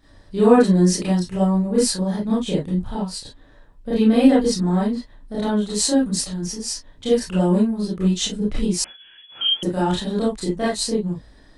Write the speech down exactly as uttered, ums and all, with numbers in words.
The ordinance against blowing a whistle had not yet been passed, but he made up his mind that under the circumstances Jack's blowing was a breach of the peace. The guard had adopted that signal.